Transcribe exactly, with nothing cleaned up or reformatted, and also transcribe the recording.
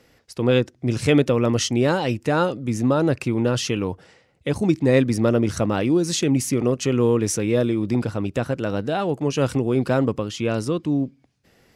זאת אומרת, מלחמת העולם השנייה הייתה בזמן הכהונה שלו. איך הוא מתנהל בזמן המלחמה? היו איזה שהם ניסיונות שלו לסייע ליהודים ככה מתחת לרדאר, או כמו שאנחנו רואים כאן בפרשייה הזאת, הוא